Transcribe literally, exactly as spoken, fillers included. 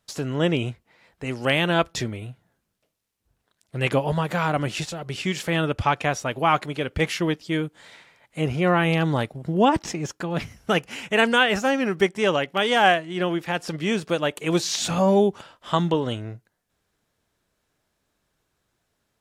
and Lenny, they ran up to me and they go, "Oh my God, I'm a huge, I'm a huge fan of the podcast. Like, wow, can we get a picture with you?" And here I am like, what is going like, and I'm not, it's not even a big deal. Like, but yeah, you know, we've had some views, but like, it was so humbling